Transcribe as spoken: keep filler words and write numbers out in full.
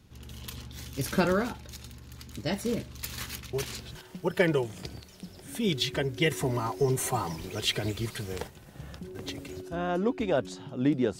is cut her up. That's it. What, what kind of feed she can get from our own farm that she can give to the, the chickens? Uh, looking at Lydia's